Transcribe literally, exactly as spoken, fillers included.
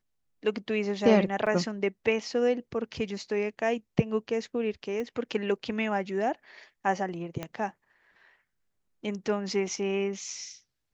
Lo que tú dices, o sea, hay una cierto. razón de peso del por qué yo estoy acá y tengo que descubrir qué es, porque es lo que me va a ayudar a salir de acá. Entonces es,